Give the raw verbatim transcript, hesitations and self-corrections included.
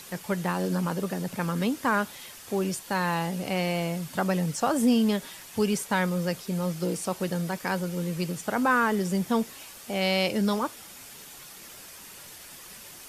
acordada na madrugada para amamentar, por estar é, trabalhando sozinha, por estarmos aqui nós dois só cuidando da casa, do Olivia e dos trabalhos. Então, é, eu não